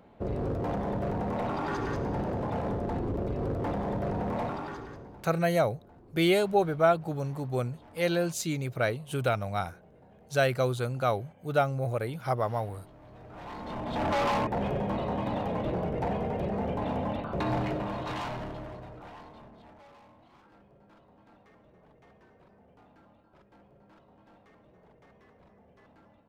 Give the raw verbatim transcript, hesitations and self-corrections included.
धर्नायाव बेयो बबेबा गुबुन गुबुन एल एल सीनिफ्राय जुदा नङा, जाय गावजों गाव उदां महरै हाबा मावो।